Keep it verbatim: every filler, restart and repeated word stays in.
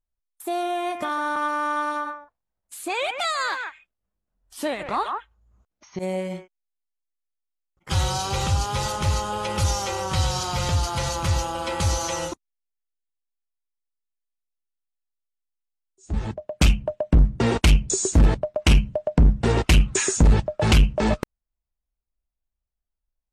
せかせかせかせか